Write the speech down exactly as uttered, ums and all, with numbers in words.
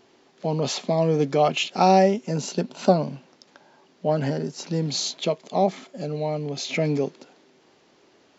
One was found with a gouged eye and slit tongue. One had its limbs chopped off, and one was strangled.